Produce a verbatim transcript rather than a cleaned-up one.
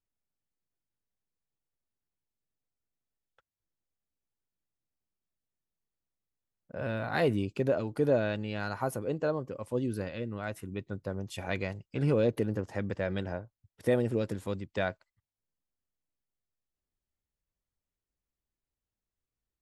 آه عادي كده او كده يعني، على حسب انت لما بتبقى فاضي وزهقان وقاعد في البيت ما بتعملش حاجه، يعني ايه الهوايات اللي انت بتحب تعملها؟ بتعمل ايه في الوقت الفاضي بتاعك؟